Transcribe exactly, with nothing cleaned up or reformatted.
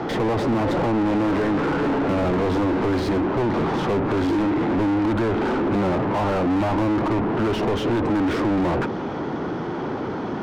Саласын ачқан менен жайын өзінің президент болды. Сол президент бүгінгі де маған көп үлес қосып еді, мен шуыма.